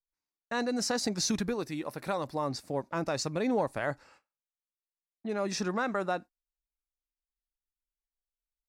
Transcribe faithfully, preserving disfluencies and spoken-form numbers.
And in assessing the suitability of ekranoplans for anti-submarine warfare, you know, you should remember that